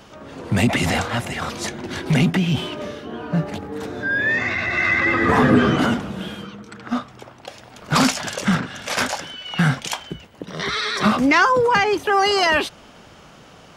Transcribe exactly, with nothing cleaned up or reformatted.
Maybe they'll have the answer. Maybe. No way through here!